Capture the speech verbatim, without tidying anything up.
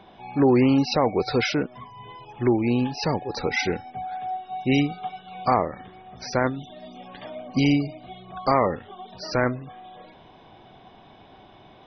录音效果测试，录音效果测试，一、二、三，一、二、三。